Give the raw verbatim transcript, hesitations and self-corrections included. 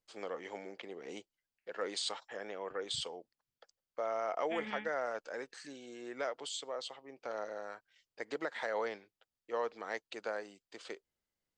إن رأيهم ممكن يبقى إيه الرأي الصح يعني أو الرأي الصواب. فأول اهم. حاجة اتقالت لي لا بص بقى يا صاحبي، أنت أنت تجيب لك حيوان يقعد معاك كده يتفق